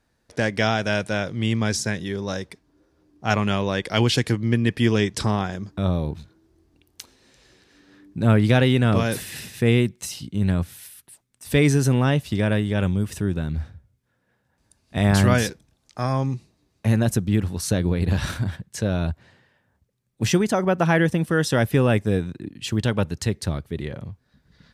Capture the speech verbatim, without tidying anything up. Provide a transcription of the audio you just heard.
that guy, that that meme I sent you, like, I don't know, like, I wish I could manipulate time. Oh. No, you gotta, you know, but, fate, you know, f- phases in life, you gotta, you gotta move through them. And, that's right. Um, and that's a beautiful segue to, to, well, should we talk about the Hydra thing first? Or I feel like the, should we talk about the TikTok video?